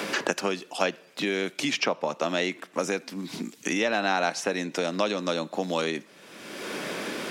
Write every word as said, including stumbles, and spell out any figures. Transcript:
Tehát, hogy ha egy kis csapat, amelyik azért jelen állás szerint olyan nagyon-nagyon komoly